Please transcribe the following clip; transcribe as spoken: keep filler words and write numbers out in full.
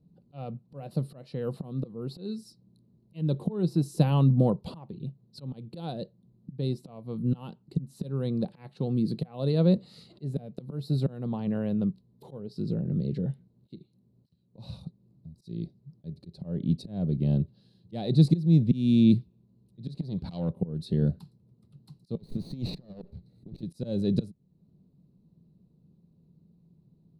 a breath of fresh air from the verses, and the choruses sound more poppy. So my gut, based off of not considering the actual musicality of it, is that the verses are in a minor and the choruses are in a major key. Oh, let's see, I guitar E tab again. Yeah, it just gives me the, it just gives me power chords here. So it's the C sharp, which it says it doesn't.